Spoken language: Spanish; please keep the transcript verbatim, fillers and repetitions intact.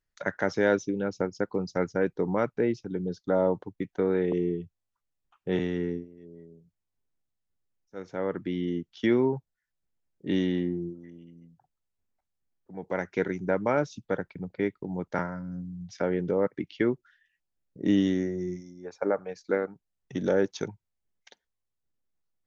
Acá se hace una salsa con salsa de tomate y se le mezcla un poquito de eh, salsa barbecue y como para que rinda más y para que no quede como tan sabiendo a barbecue. Y esa la mezclan y la echan.